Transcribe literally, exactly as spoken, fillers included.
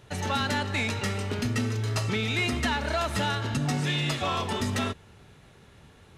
Es para ti, mi linda rosa, sigo buscando.